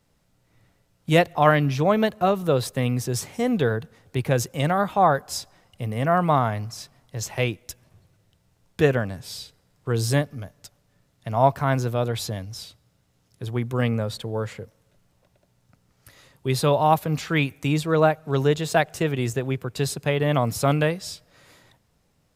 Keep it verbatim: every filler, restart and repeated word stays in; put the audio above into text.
Yet our enjoyment of those things is hindered because in our hearts and in our minds is hate, bitterness, resentment, and all kinds of other sins as we bring those to worship. We so often treat these religious activities that we participate in on Sundays